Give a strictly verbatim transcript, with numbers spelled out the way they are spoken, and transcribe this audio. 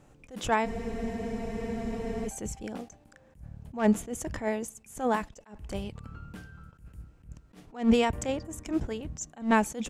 the drive devices field. Once this occurs, select Update. When the update is complete, a message